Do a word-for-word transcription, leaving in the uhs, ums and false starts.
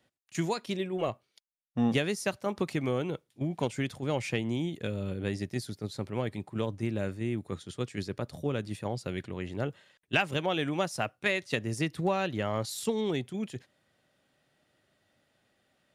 tu vois qu'il est Luma. Il mm. y avait certains Pokémon où, quand tu les trouvais en Shiny, euh, bah, ils étaient tout simplement avec une couleur délavée ou quoi que ce soit. Tu ne faisais pas trop la différence avec l'original. Là, vraiment, les Luma, ça pète. Il y a des étoiles, il y a un son et tout. Tu...